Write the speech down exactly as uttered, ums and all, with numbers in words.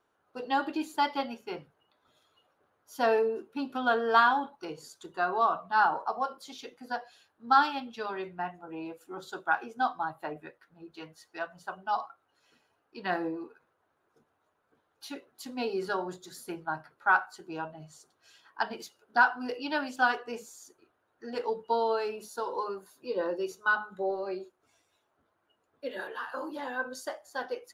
but nobody said anything. So people allowed this to go on. Now, I want to show, because my enduring memory of Russell Brand, he's not my favourite comedian, to be honest. I'm not, you know, to, to me, he's always just seemed like a prat, to be honest. And it's that, you know, he's like this little boy, sort of, you know, this man boy, you know, like, oh yeah, I'm a sex addict.